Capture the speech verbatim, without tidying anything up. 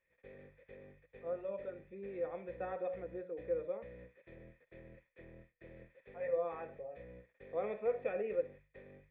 اه، اللي هو كان فيه عمرو سعد واحمد رزق وكده، صح؟ ايوه، اه، عارفه عارفه. هو انا ما اتفرجتش عليه بس.